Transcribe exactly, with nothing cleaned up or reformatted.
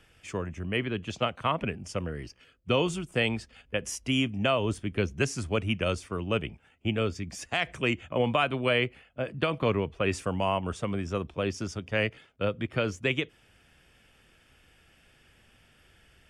shortage, or maybe they're just not competent in some areas. Those are things that Steve knows because this is what he does for a living. He knows exactly. Oh, and by the way, uh, don't go to a place for mom or some of these other places, okay? Uh, because they get